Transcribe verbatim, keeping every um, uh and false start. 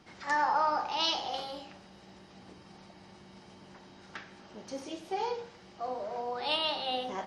L O A A. What does he say? O O A A.